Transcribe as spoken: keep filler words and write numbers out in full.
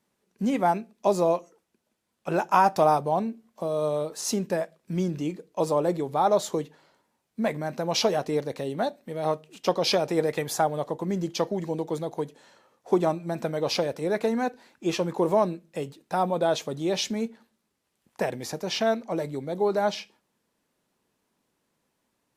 Nyilván az a általában uh, szinte mindig az a legjobb válasz, hogy megmentem a saját érdekeimet, mivel ha csak a saját érdekeim számolnak, akkor mindig csak úgy gondolkoznak, hogy hogyan mentem meg a saját érdekeimet, és amikor van egy támadás vagy ilyesmi, természetesen a legjobb megoldás